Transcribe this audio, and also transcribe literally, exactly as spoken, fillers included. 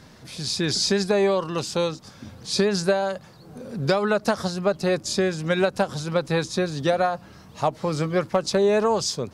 Siz, siz de yorulusunuz, siz de devlete hizmet etsiniz, millete hizmet etsiniz, gene hapuzun bir parça yeri olsun.